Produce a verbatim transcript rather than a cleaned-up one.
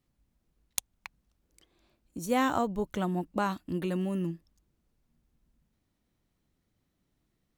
Zia obuk lamokba nglemunu.